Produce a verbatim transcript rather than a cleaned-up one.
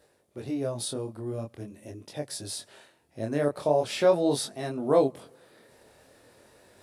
but he also grew up in, in Texas. And they are called Shovels and Rope.